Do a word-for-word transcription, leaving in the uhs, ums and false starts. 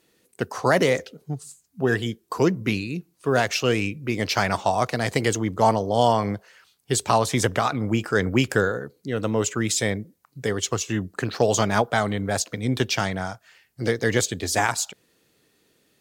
the credit where he could be for actually being a China hawk. And I think as we've gone along, his policies have gotten weaker and weaker. You know, the most recent, they were supposed to do controls on outbound investment into China, and they're, they're just a disaster.